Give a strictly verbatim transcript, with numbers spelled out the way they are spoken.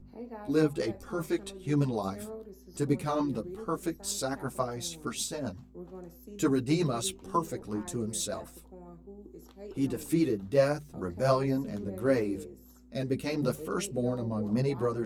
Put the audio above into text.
lived a perfect human life to become the perfect sacrifice for sin, to redeem us perfectly to himself. He defeated death, rebellion, and the grave, and became the firstborn among many brothers